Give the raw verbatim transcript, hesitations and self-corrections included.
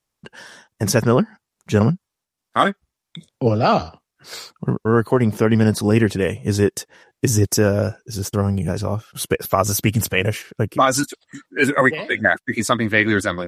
And Seth Miller, gentlemen. Hi. Hola. We're, we're recording thirty minutes later today. Is it, is it, uh, is this throwing you guys off? Sp- Faz is speaking Spanish. Like, Faz is, is, are we yeah. speaking something vaguely resembling